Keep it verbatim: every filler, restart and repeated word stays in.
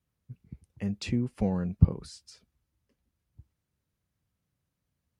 and two foreign posts.